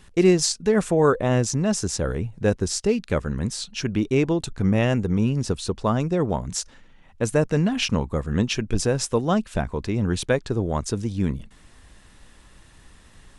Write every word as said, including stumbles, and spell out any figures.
It is, therefore, as necessary that the state governments should be able to command the means of supplying their wants as that the national government should possess the like faculty in respect to the wants of the Union.